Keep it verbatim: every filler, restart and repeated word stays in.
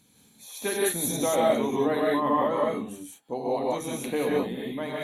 Sticks and stones will break my bones, but what doesn't kill me makes